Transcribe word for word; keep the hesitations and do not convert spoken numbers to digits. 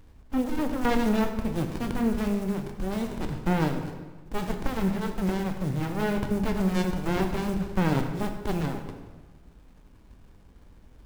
本当にそれになってきて、本当にね、はい。There's a problem happening at the American government working hard, left enough.